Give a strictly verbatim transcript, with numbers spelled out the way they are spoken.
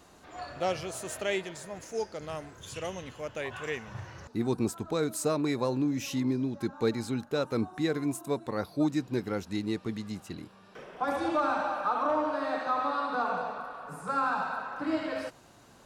Даже со строительством ФОКа нам все равно не хватает времени. И вот наступают самые волнующие минуты. По результатам первенства проходит награждение победителей. Спасибо огромное командам за трепет.